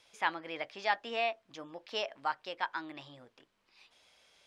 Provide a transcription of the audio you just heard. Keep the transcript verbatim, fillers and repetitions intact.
सामग्री रखी जाती है जो मुख्य वाक्य का अंग नहीं होती।